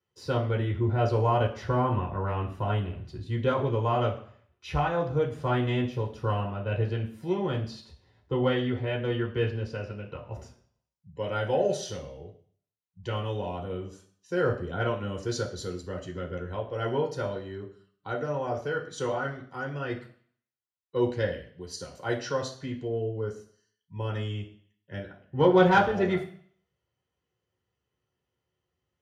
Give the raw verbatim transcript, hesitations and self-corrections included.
somebody who has a lot of trauma around finances. You dealt with a lot of childhood financial trauma that has influenced the way you handle your business as an adult. But I've also done a lot of therapy. I don't know if this episode is brought to you by BetterHelp, but I will tell you, I've done a lot of therapy. So I'm I'm like okay with stuff. I trust people with money. And what what happens if you